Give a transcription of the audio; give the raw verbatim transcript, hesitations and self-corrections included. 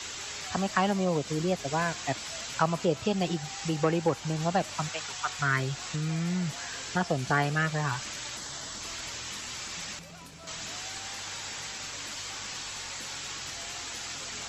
ทำคล้ายๆโรมิโอกับจูเลียตแต่ว่าแบบเอามาเปรียบเทียบในอีกอีกบริบทหนึ่งว่าแบบความเป็นความหมายอืมน่าสนใจมากเลยค่ะ